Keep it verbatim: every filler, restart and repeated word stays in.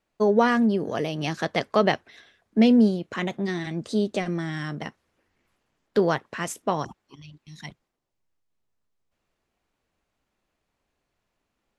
เออ ว่างอยู่ อะไรอย่างเงี้ยค่ะ แต่ก็แบบไม่มีพนักงานที่จะมาแบบตรวจพาสปอร์ต อะไรอย่างเงี้ยค่ะ